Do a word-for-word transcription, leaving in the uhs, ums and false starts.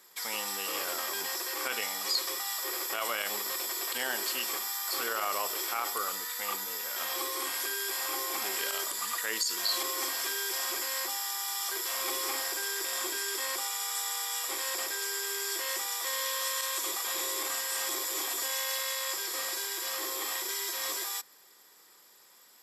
between the um, cuttings. That way I'm guaranteed to clear out all the copper in between the, uh, the um, traces.